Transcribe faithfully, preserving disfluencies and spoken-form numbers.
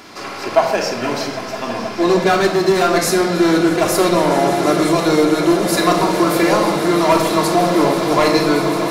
C'est parfait, c'est bien aussi. Pour nous permettre d'aider un maximum de, de personnes, on a besoin de, de dons. C'est maintenant qu'il faut le faire. Plus on aura de financement, plus on pourra aider de